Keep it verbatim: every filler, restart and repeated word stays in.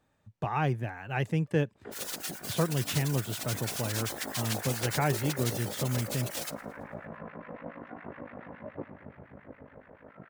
buy that. I think that certainly Chandler's a special player, um, but Zakai Ziegler did so many things.